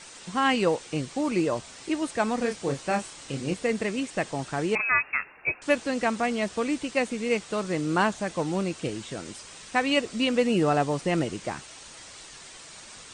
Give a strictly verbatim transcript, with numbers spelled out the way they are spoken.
Ohio en julio y buscamos respuestas en esta entrevista con Javier, experto en campañas políticas y director de Massa Communications. Javier, bienvenido a La Voz de América.